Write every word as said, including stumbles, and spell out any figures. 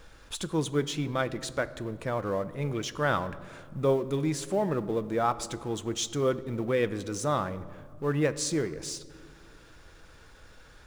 obstacles which he might expect to encounter on English ground, though the least formidable of the obstacles which stood in the way of his design, were yet serious.